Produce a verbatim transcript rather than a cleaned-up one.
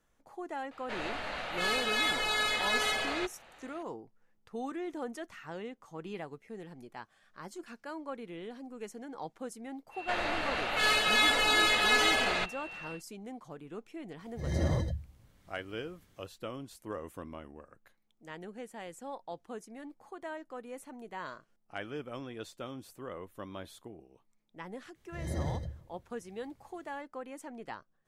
코 닿을 거리, 영어로는 a stone's throw, 돌을 던져 닿을 거리라고 표현을 합니다. 아주 가까운 거리를 한국에서는 엎어지면 코가 닿는 거리, 미국에서는 돌을 던져 닿을 수 있는 거리로 표현을 하는 거죠. I live a stone's throw from my work. 나는 회사에서 엎어지면 코 닿을 거리에 삽니다. I live only a stone's throw from my school. 나는 학교에서 엎어지면 코 닿을 거리에 삽니다.